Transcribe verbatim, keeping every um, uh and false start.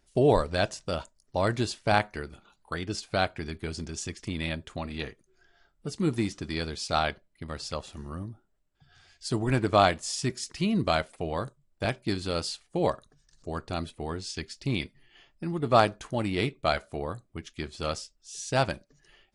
four, that's the largest factor, the greatest factor that goes into sixteen and twenty-eight. Let's move these to the other side, give ourselves some room. So we're going to divide sixteen by four. That gives us four. four times four is sixteen. And we'll divide twenty-eight by four, which gives us seven.